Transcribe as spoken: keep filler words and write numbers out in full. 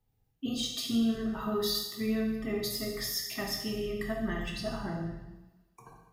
Each team hosts three of their six Cascadia Cup matches at home.